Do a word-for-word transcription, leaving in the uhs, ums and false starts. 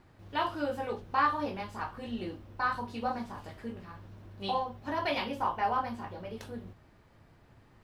แล้วคือสรุปป้าเขาเห็นแมงสาบขึ้นหรือป้าเขาคิดว่าแมงสาบจะขึ้นคะเพราะถ้าเป็นอย่างที่สองแปลว่าแมงสาบยังไม่ได้ขึ้น